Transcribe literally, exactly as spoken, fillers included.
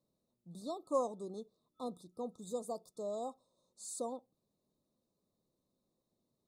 bien coordonnée, impliquant plusieurs acteurs sans